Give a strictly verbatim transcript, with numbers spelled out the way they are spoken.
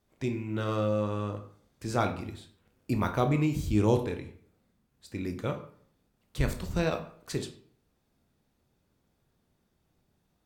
την, uh, της Ζάλγκιρις. Η Μακάμπι είναι η χειρότερη στη Λίγκα και αυτό θα, ξέρεις,